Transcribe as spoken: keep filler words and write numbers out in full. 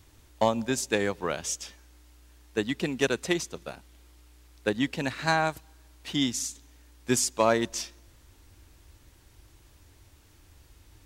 on this day of rest, that you can get a taste of that, that you can have peace despite